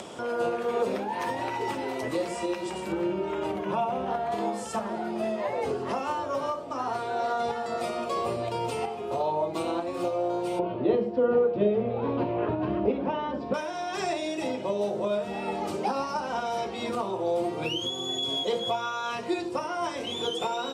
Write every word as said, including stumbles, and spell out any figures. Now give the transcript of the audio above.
Yes, it's true. Outside, out of mind, all my love. Yesterday, it has faded away. I'd be lonely if I could find the time.